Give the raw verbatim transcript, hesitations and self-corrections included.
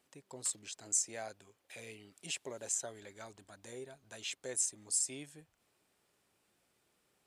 consubstanciado em exploração ilegal de madeira da espécie Mucive,